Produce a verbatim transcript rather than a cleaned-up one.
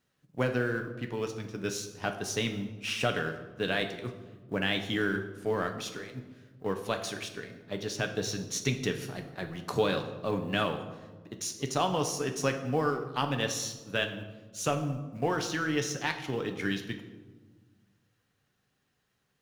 whether people listening to this have the same shudder that I do when I hear forearm strain or flexor strain. I just have this instinctive, I, I recoil. Oh no. It's it's almost, it's like more ominous than some more serious actual injuries.